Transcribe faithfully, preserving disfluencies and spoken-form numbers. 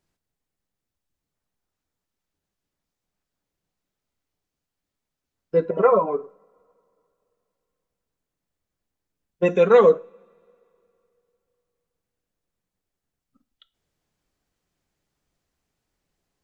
De terror, de terror.